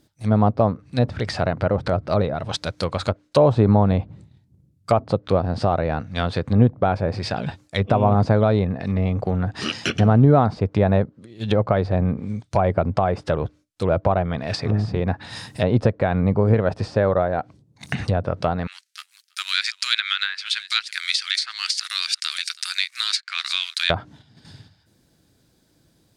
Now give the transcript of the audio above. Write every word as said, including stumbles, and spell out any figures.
nimenomaan tuon Netflix-sarjan perusteella aliarvostettua, koska tosi moni katsottua sen sarjan, niin on se, että ne nyt pääsee sisälle. Eli mm. tavallaan se lajin niin kun, nämä nyanssit ja ne jokaisen paikan taistelut tulee paremmin esille mm. siinä. Ja itsekään niin kuin hirveästi seuraa ja, ja tota, niin, mutta ja sitten toinen mä näin semmoisen pätkän, missä oli samassa raasta, oli tota, niitä NASCAR-autoja.